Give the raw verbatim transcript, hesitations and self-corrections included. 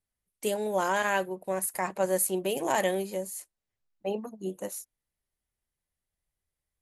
Tem um lago com as carpas assim bem laranjas, bem bonitas.